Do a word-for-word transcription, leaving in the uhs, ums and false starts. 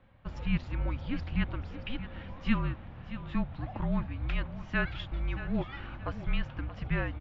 Зверь зимой ест, летом спит, делает теплой крови, нет, сядешь на него, а с местом тебя